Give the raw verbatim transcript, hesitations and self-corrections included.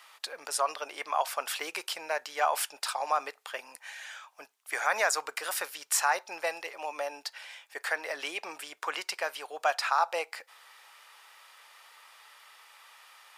im Besonderen eben auch von Pflegekindern, die ja oft ein Trauma mitbringen. Und wir hören ja so Begriffe wie Zeitenwende im Moment. Wir können erleben, wie Politiker wie Robert Habeck